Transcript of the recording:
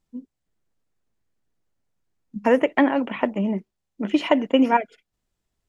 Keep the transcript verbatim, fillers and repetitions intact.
حضرتك انا اكبر حد هنا، مفيش حد تاني بعد.